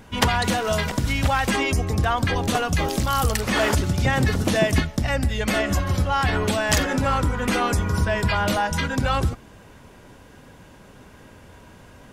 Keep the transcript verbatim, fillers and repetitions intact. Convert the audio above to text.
My yellow G Y T walking down for a fella, put a smile on his face. At the end of the day, M D M A have to fly away. Could've known, could've known you would save my life. Could've known.